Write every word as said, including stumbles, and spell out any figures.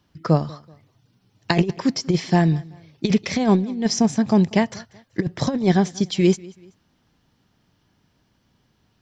corps. À l'écoute des femmes, il crée en mille neuf cent cinquante-quatre le premier institut